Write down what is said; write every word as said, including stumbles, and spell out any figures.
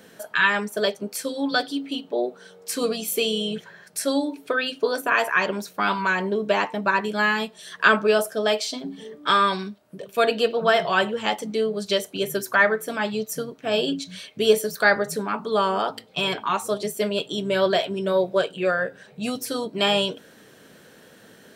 I'm selecting two lucky people to receive two free full-size items from my new Bath and Body line, Umbriel's collection. Um, for the giveaway, all you had to do was just be a subscriber to my YouTube page, be a subscriber to my blog, and also just send me an email letting me know what your YouTube name